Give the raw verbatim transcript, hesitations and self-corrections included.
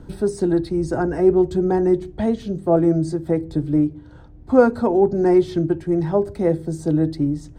facilities unable to manage patient volumes effectively, poor coordination between healthcare facilities,